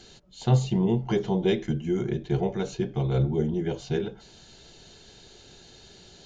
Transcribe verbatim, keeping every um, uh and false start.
Saint-Simon prétendait que Dieu était remplacé par la loi universelle